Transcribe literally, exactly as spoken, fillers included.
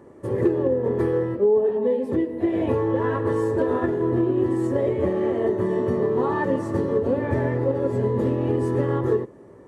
What makes me think I can start me saying the hardest to learn was the least complicated.